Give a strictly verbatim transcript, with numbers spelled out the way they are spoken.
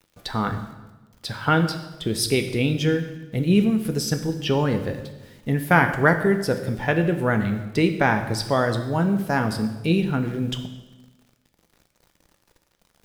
of time, to hunt, to escape danger, and even for the simple joy of it. In fact, records of competitive running date back as far as one thousand eight hundred twenty.